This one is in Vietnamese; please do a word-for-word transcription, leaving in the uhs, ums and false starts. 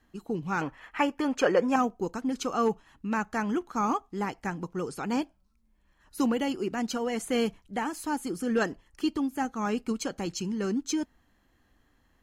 khủng hoảng hay tương trợ lẫn nhau của các nước châu Âu mà càng lúc khó lại càng bộc lộ rõ nét. Dù mới đây Ủy ban châu Âu E C đã xoa dịu dư luận khi tung ra gói cứu trợ tài chính lớn chưa